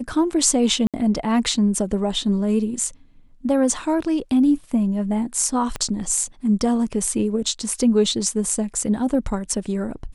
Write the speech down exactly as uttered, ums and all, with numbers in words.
the conversation and actions of the Russian ladies, there is hardly anything of that softness and delicacy which distinguishes the sex in other parts of Europe.